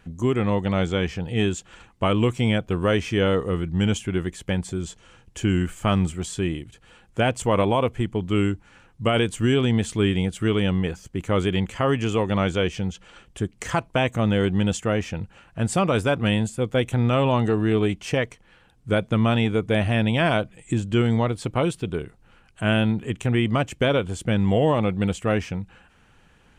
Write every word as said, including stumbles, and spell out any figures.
good an organisation is by looking at the ratio of administrative expenses to funds received. That's what a lot of people do, but it's really misleading. It's really a myth because it encourages organisations to cut back on their administration. And sometimes that means that they can no longer really check that the money that they're handing out is doing what it's supposed to do. And it can be much better to spend more on administration